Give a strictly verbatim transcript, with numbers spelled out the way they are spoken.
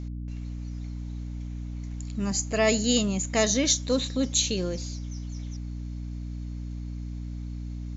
настроение скажи что случилось